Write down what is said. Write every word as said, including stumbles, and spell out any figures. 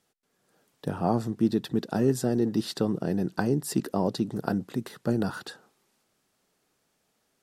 Der Hafen bietet mit all seinen Lichtern einen einzigartigen Anblick bei Nacht.